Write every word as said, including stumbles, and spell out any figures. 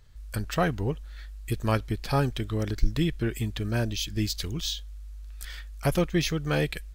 and Tribal, it might be time to go a little deeper into manage these tools. I thought we should make